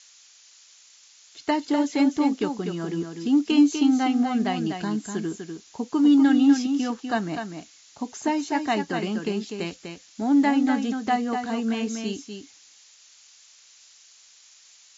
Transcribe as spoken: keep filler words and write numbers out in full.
北朝鮮当局による人権侵害問題に関する国民の認識を深め、国際社会と連携して問題の実態を解明し、